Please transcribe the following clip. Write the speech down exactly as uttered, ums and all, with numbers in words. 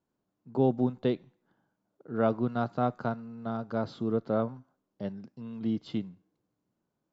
Goh Boon Teck Ragunathar Kanagasuntheram and Ng Li Chin